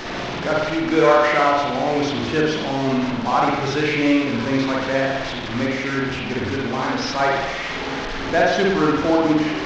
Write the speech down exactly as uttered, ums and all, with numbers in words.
Got a few good arc shots along with some tips on body positioning and things like that, so you can make sure that you get a good line of sight. That's super important.